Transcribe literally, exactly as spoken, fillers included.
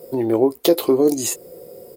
Numéro quatre-vingt-dix.